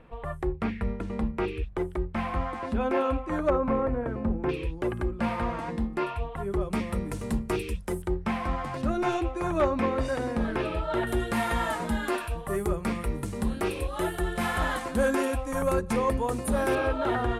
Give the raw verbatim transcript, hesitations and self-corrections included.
Job on ten.